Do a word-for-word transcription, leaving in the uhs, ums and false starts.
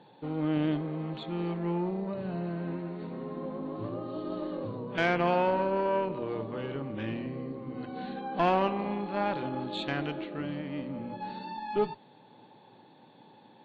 Winter romance and all the way to Maine on that enchanted train. The